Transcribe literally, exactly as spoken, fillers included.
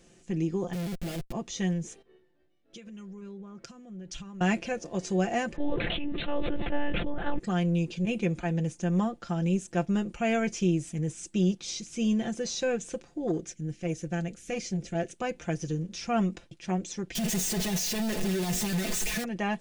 for legal and life options. Given a royal welcome on the tarmac at Ottawa Airport, King Charles the Third will outline new Canadian Prime Minister Mark Carney's government priorities in a speech seen as a show of support in the face of annexation threats by President Trump. Trump's repeated suggestion that the U S annex Canada